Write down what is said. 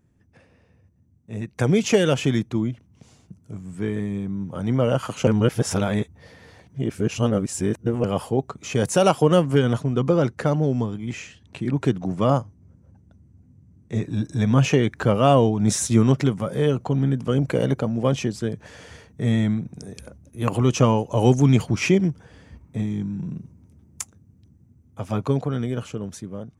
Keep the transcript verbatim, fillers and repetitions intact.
תמיד שאלה של עיתוי, ואני מארח עכשיו עם רפס עליי, יפשרן אביסט, דבר רחוק, שיצא לאחרונה, ואנחנו נדבר על כמה הוא מרגיש, כאילו כתגובה, למה שקרה, או ניסיונות לבאר, כל מיני דברים כאלה, כמובן שזה, יכול להיות שהרוב הוא ניחושים, אבל קודם כל אני אגיד לך שלום סיוון.